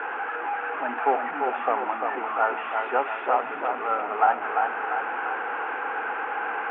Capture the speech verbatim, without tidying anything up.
When talking to someone who knows just such a language,